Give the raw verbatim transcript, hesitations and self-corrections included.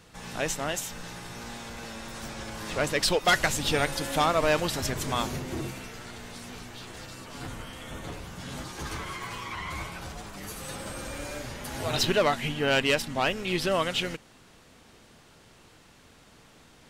Nice, nice. Ich weiß, Exot mag das nicht, hier lang zu fahren, aber er muss das jetzt mal. Boah, das wird aber hier, die ersten beiden, die sind aber ganz schön mit...